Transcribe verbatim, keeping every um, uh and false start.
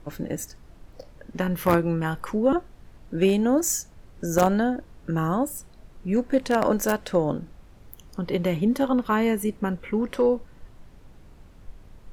offen ist. Dann folgen Merkur, Venus, Sonne, Mars, Jupiter und Saturn. Und in der hinteren Reihe sieht man Pluto,